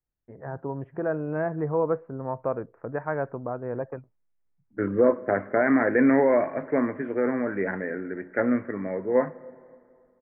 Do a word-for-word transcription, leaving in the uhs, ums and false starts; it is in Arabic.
هتبقى مشكلة ان الاهلي هو بس اللي معترض، فدي حاجة هتبقى عادية. لكن بالظبط، هتفهم لان هو اصلا ما فيش غيرهم اللي يعني اللي بيتكلم في الموضوع.